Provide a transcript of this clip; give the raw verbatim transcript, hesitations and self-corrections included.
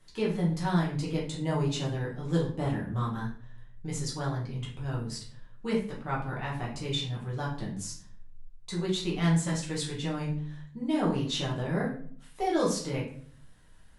Give them time to get to know each other a little better, Mama, Missus Welland interposed, with the proper affectation of reluctance. To which the ancestress rejoined, Know each other? Fiddlestick!